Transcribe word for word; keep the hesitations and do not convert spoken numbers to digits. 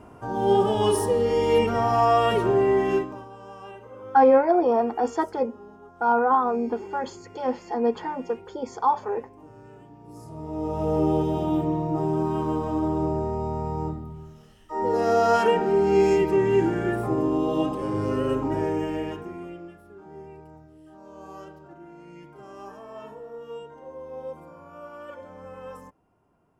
Aurelian accepted Bahram the First's gifts and the terms of peace offered.